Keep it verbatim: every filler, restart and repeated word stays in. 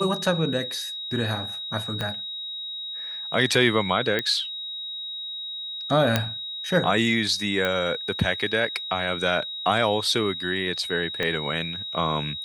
Wait, what type of decks do they have? I forgot. I can tell you about my decks. Oh yeah, I sure. use the uh the P E K K A deck. I have that. I also agree it's very pay to win. Um